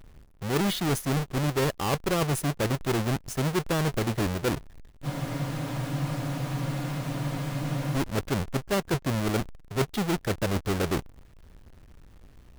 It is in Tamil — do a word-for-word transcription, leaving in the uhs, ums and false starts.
மொரீஷியஸின் புனித ஆப்ராவசி படித்துறையின் செங்குத்தான படிகள் முதல் மற்றும் புத்தாக்கத்தின் மூலம் வெற்றியை கட்டமைத்துள்ளது.